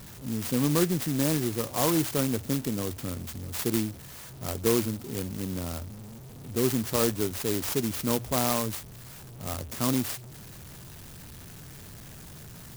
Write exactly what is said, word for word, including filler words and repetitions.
I mean, some emergency managers are already starting to think in those terms. You know, city, uh, those in, in, in uh, those in charge of, say, city snowplows, uh, county